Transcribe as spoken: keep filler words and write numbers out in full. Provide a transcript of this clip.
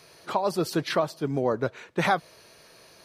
cause us to trust him more, to, to have